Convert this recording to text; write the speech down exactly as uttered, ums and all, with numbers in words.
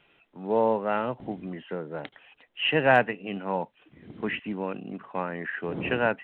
واقعا خوب میسازن. چقدر اینها پشتیبانی خواهند شد، چقدر